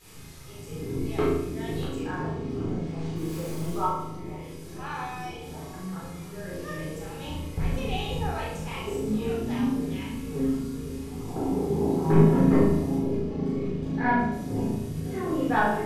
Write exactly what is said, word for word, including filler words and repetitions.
Um, tell me about your